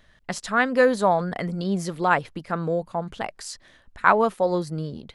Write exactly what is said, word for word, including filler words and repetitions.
As time goes on and the needs of life become more complex, power follows need.